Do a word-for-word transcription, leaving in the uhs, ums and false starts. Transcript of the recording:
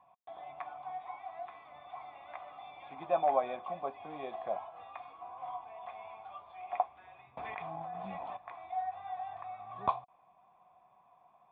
Si idemo ovaj jer kumba stoji jerka.